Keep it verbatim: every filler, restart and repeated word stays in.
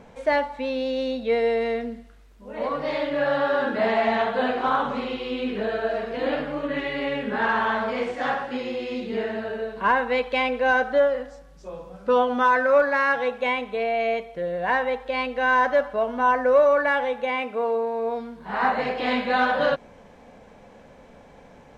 Sa fille. Où était le maire de grande ville que voulait marier sa fille avec un gars de pour Malo la réguinguette, avec un gars de pour Malo la réguingo, avec un gars de